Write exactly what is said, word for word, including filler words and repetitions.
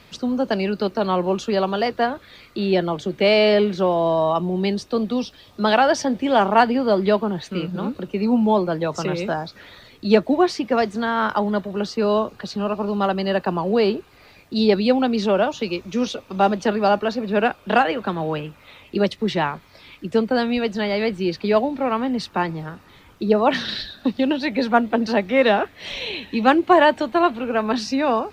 costum de tenir-ho tot en el bolso i a la maleta, i en els hotels o en moments tontos m'agrada sentir la ràdio del lloc on estic, no? Perquè diu molt del lloc on estàs. I a Cuba sí que vaig anar a una població que, si no recordo malament, era Camagüey, i hi havia una emissora, o sigui, just vaig arribar a la plaça i vaig veure Ràdio Camagüey, i vaig pujar. I tonta de mi vaig anar allà i vaig dir, és que jo hago un programa en Espanya. I llavors, jo no sé què es van pensar que era, i van parar tota la programació